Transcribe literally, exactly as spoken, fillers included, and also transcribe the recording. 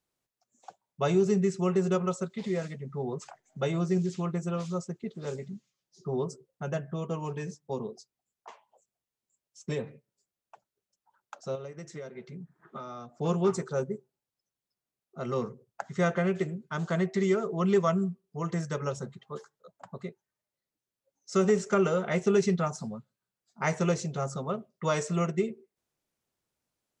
By using this voltage doubler circuit, we are getting two volts. By using this voltage doubler circuit, we are getting two volts, and then total voltage is four volts. It's clear. So like this, we are getting uh, four volts across the uh, load. If you are connecting, I'm connected here only one voltage doubler circuit. Okay. So this is called uh, isolation transformer. Isolation transformer to isolate the